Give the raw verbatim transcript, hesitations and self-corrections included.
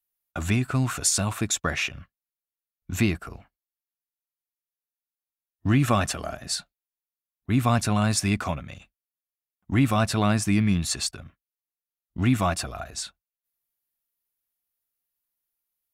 A vehicle for self-expression. Vehicle. Revitalize. Revitalize the economy. Revitalize the immune system. Revitalize.